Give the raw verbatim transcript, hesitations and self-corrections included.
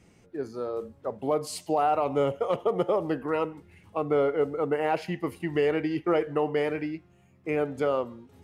is a, a blood splat on the on the, on the ground on the on the ash heap of humanity, right? No manity, and um,